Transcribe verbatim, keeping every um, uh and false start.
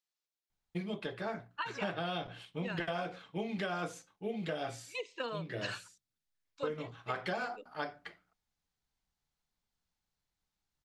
Mismo que acá. Ah, ya, Un ya. gas, un gas, un gas, un Eso, gas. porque Bueno, es acá, acá,